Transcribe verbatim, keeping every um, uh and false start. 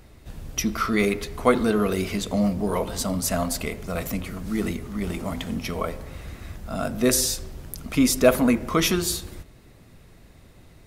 to create quite literally his own world, his own soundscape that I think you're really, really going to enjoy. Uh, this piece definitely pushes